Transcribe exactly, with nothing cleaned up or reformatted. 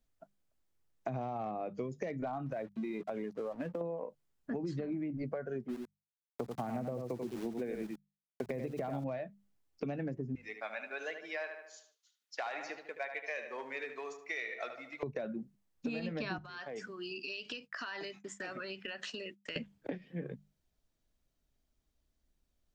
हाँ, तो उसका एग्ज़ाम था एक्चुअली अगले सुबह में, तो वो भी अच्छा। जगी हुई थी, पढ़ रही थी। तो खाना था उसको, कुछ भूख लग रही थी। तो कहते क्या मँगवाया? तो मैंने मैसेज नहीं देखा। मैंने बोला कि यार चार ही चिप्स के पैकेट है, दो मेरे दोस्त के, अब दीदी को क्या दूँ? तो ये मैंने क्या बात हुई? एक-एक खा लेते सब, एक रख लेते।